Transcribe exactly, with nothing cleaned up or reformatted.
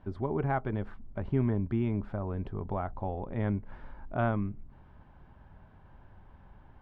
is what would happen if a human being fell into a black hole. And um,